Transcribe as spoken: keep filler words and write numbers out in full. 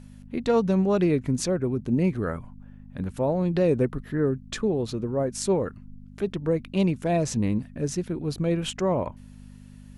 He told them what he had concerted with the Negro, and the following day they procured tools of the right sort, fit to break any fastening as if it was made of straw.